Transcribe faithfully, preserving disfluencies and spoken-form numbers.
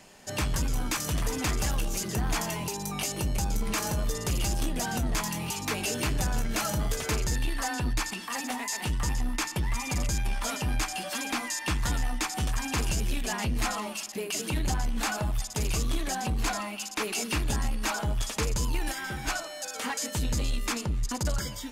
Baby, you like love, baby, you like love, baby, you like love, baby, you like love. How could you leave me? I thought that you